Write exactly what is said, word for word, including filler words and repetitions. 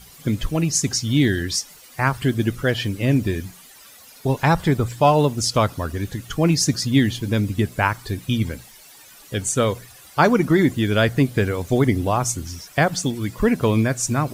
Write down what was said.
some twenty-six years after the Depression ended, well, after the fall of the stock market, it took twenty-six years for them to get back to even. And so I would agree with you that I think that avoiding losses is absolutely critical, and that's not